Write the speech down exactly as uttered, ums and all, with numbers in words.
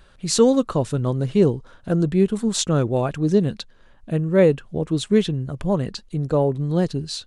He saw the coffin on the hill and the beautiful Snow White within it, and read what was written upon it in golden letters.